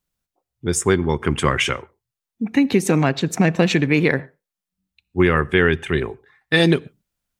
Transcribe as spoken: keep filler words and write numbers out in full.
Miz Lynn, welcome to our show. Thank you so much. It's my pleasure to be here. We are very thrilled. And